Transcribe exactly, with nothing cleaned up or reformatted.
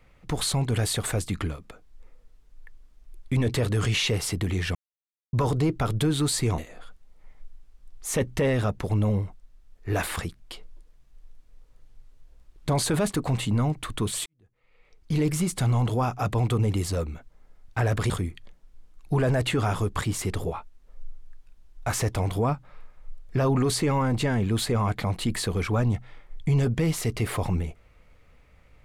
pour cent de la surface du globe. Une terre de richesse et de légendes, bordée par deux océans. Cette terre a pour nom l'Afrique. Dans ce vaste continent, tout au sud, il existe un endroit abandonné des hommes, à l'abri rue, où la nature a repris ses droits. À cet endroit, là où l'océan Indien et l'océan Atlantique se rejoignent, une baie s'était formée.